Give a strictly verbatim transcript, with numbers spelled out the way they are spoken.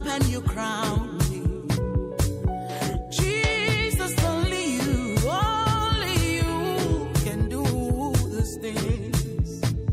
and you crown me. Jesus, only you, only you can do this thing.